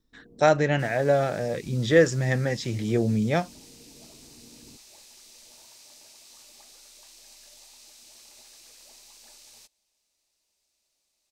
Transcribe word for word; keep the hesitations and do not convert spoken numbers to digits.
قادرا على آه، إنجاز مهماته اليومية.